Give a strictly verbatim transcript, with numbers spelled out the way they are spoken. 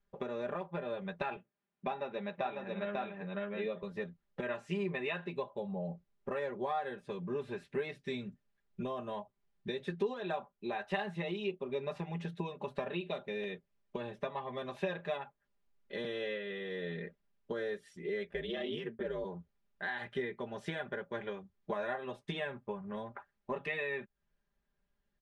pero de rock, pero de metal. Bandas de metal, bandas de metal, generalmente he ido a conciertos. Pero así, mediáticos como Roger Waters o Bruce Springsteen, no, no. De hecho, tuve la, la chance ahí, porque no hace mucho estuve en Costa Rica, que pues está más o menos cerca. Eh, pues eh, quería ir, pero ah, es que como siempre, pues lo, cuadrar los tiempos, ¿no? Porque